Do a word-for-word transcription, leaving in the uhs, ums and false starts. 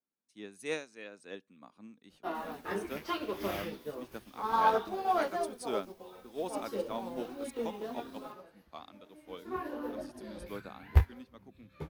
hier sehr, sehr selten machen, ich und meine Gäste, ähm, ich mich davon abhalten, weiter zuzuhören. Großartig, Daumen hoch. Es kommen auch noch ein paar andere Folgen. Da haben sich zumindest Leute angekündigt. Mal gucken,